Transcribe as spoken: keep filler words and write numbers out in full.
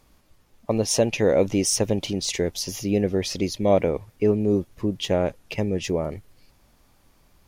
On the center of these seventeen strips is the university's motto, "Il Mul Puja Kemujuan".